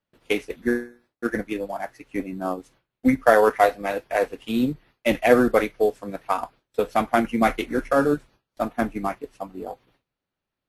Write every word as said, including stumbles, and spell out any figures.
the case that you're, you're going to be the one executing those. We prioritize them as, as a team, and everybody pulls from the top. So sometimes you might get your charters, sometimes you might get somebody else's.